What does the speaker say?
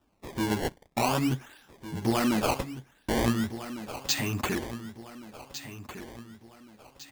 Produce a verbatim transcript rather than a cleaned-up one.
unblemished, unblemished, tainted, tainted.